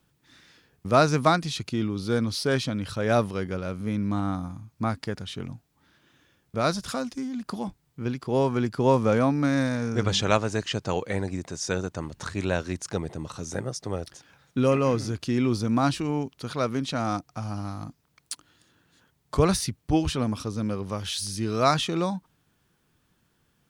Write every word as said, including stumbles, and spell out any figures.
ואז הבנתי שכאילו זה נושא שאני חייב רגע להבין מה, מה הקטע שלו. ואז התחלתי לקרוא, ולקרוא ולקרוא, והיום... ובשלב הזה כשאתה רואה נגיד את הסרט, אתה מתחיל להריץ גם את המחזמר, זאת אומרת... לא, לא, זה כאילו, זה משהו, צריך להבין שה... ה... כל הסיפור של המחזמר והשזירה שלו,